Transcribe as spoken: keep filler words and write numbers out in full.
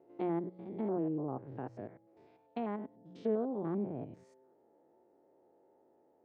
and an annoying law professor, and Jill Longays.